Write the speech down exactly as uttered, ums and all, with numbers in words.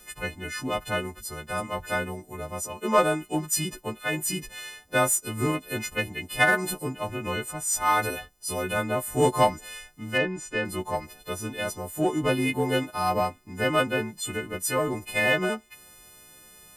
vielleicht in der Schuhabteilung, in der Damenabteilung oder was auch immer dann umzieht und einzieht. Das wird entsprechend entkernt und auch eine neue Fassade soll dann davor kommen. Wenn es denn so kommt. Das sind erstmal Vorüberlegungen, aber wenn man denn zu der Überzeugung käme,